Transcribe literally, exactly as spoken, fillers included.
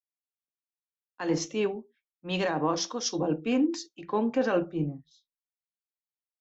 A l'estiu migra a boscos subalpins i conques alpines.